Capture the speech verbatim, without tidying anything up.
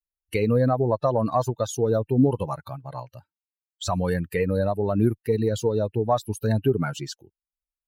Keinojen avulla talon asukas suojautuu murtovarkaan varalta. Samojen keinojen avulla nyrkkeilijä suojautuu vastustajan tyrmäysiskuun.